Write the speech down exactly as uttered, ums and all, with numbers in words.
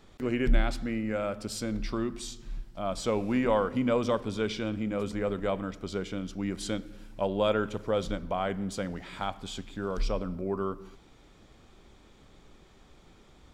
He didn't ask me uh, to send troops, uh, so we are, he knows our position, he knows the other governor's positions. We have sent a letter to President Biden saying we have to secure our southern border.